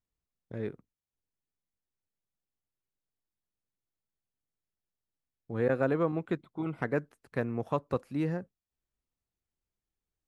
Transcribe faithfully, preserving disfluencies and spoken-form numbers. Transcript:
ايوه. وهي غالبا ممكن تكون حاجات كان مخطط ليها.